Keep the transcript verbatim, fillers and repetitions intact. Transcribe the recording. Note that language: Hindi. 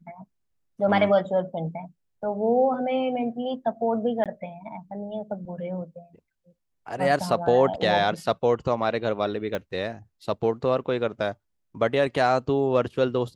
हैं, जो हमारे हम्म। वर्चुअल फ्रेंड्स हैं, तो वो हमें मेंटली सपोर्ट भी करते हैं, ऐसा नहीं है सब बुरे होते हैं। अरे यार, बस हमारा सपोर्ट क्या है वो यार, सपोर्ट तो हमारे घर वाले भी करते हैं, सपोर्ट तो हर कोई करता है। बट यार, क्या तू वर्चुअल दोस्त